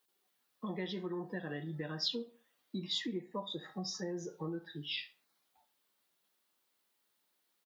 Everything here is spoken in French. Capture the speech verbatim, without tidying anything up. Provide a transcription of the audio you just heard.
Engagé volontaire à la Libération, il suit les forces françaises en Autriche.